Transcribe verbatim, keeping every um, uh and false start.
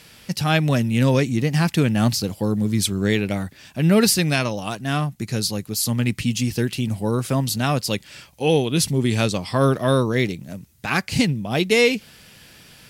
A time when, you know what, you didn't have to announce that horror movies were rated R. I'm noticing that a lot now because, like, with so many P G thirteen horror films now, it's like, oh, this movie has a hard R rating. Um, back in my day,